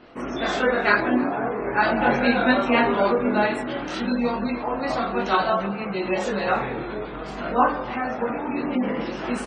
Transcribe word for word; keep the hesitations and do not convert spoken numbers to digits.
Special captain and the statements he has brought to you guys, because you always talk about Dada bringing in the aggressive era. What has, what do you think is